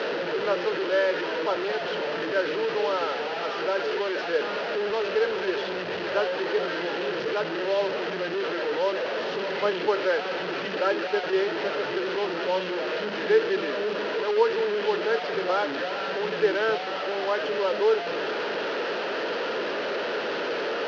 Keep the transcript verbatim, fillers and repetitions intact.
iluminação de L E D, equipamentos que ajudam a, a cidade a se florescer. Nós queremos isso. Cidade pequena desenvolvida, cidade de polo com dinamismo econômico, mais importante, cidade experiente para que as pessoas possam viver felizes. Então hoje um importante debate com lideranças, com articuladores